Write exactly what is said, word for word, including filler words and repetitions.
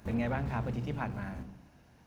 เป็นไงบ้างครับอาทิตย์ที่ผ่านมา